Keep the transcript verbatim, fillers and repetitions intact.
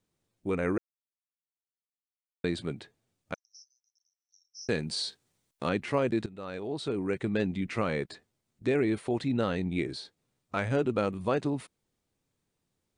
When I read basement, I sense. I tried it and I also recommend you try it. Daria forty-nine years. I heard about Vital